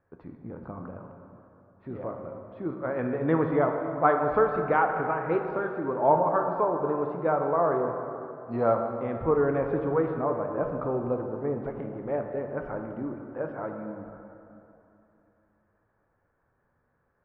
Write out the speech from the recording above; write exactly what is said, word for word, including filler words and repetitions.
But you, you gotta calm down. She was yeah. fucked up. She was, and, and then when she got, like when Cersei got, because I hate Cersei with all my heart and soul, but then when she got Ilaria yeah. and put her in that situation, I was like, that's some cold-blooded revenge. I can't get mad at that. That's how you do it. That's how you